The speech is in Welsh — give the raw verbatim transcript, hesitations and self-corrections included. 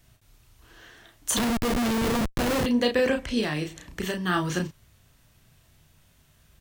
Tra'n dod mewn Ewropa o'r Undeb Ewropeaidd, bydd y nawdd yn